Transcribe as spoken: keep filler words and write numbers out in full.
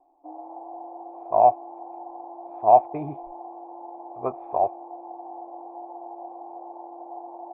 Soft. Softy? How about soft?